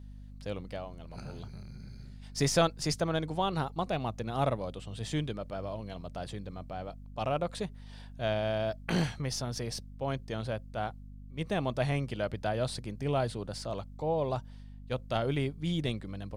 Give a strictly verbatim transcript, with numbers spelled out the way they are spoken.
Se ei ollut mikään ongelma mulla. Siis se on siis tämmönen niinku vanha matemaattinen arvoitus on siis syntymäpäiväongelma tai syntymäpäiväparadoksi, öö, missä on siis pointti on se, että miten monta henkilöä pitää jossakin tilaisuudessa olla koolla, jotta yli viisikymmentä